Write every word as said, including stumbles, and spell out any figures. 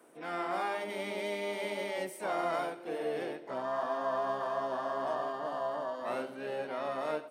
नहीं सकता।